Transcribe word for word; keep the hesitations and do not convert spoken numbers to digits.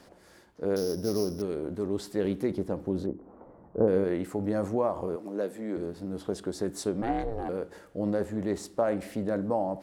euh, de, de, de l'austérité qui est imposée. Euh, il faut bien voir, on l'a vu, euh, ne serait-ce que cette semaine, euh, on a vu l'Espagne finalement